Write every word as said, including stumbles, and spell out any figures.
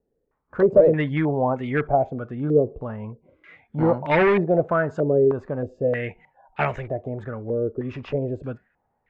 create something right. that you want, that you're passionate about, that you love playing, you're uh-huh. always going to find somebody that's going to say, I don't think that game's going to work, or you should change this. But